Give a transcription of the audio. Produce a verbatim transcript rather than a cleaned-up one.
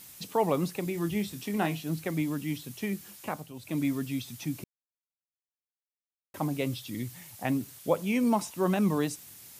These problems can be reduced to two nations, can be reduced to two capitals, can be reduced to two kings come against you. And what you must remember is